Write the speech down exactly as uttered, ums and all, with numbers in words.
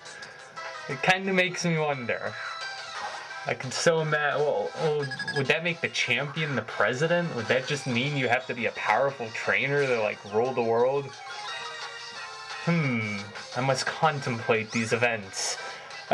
It kind of makes me wonder. I can so imagine, well, well, would that make the champion the president? Would that just mean you have to be a powerful trainer to, like, rule the world? Hmm, I must contemplate these events.